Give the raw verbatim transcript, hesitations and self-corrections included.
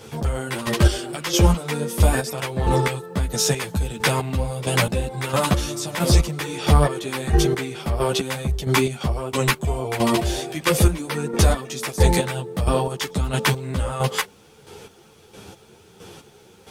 Burn up. I just wanna live fast, I don't wanna look back and say I could've done more than I did now. Sometimes it can be hard, yeah, it can be hard, yeah, it can be hard when you grow up. People fill you with doubt, you start thinking about what you're gonna do now.